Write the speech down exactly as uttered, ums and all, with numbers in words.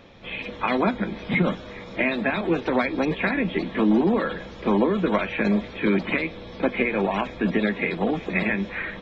our weapons. Sure. And that was the right-wing strategy, to lure, to lure the Russians to take potato off the dinner tables and